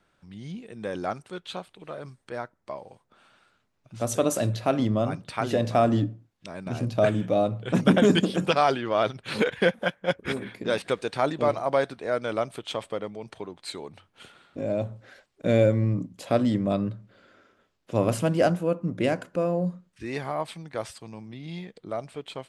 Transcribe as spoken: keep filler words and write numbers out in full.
Mie in der Landwirtschaft oder im Bergbau? Was Was war das? Ein denkst du? Ein Tallymann? Nicht ein Tallymann. Tali, Nein, nicht ein nein. Taliban. Nein, nicht ein Taliban. Ja, Okay. ich glaube, der Taliban Oh, arbeitet eher in der Landwirtschaft bei der Mondproduktion. ja. Ähm, Tallymann. Boah, was waren die Antworten? Bergbau? Seehafen, Gastronomie, Landwirtschaft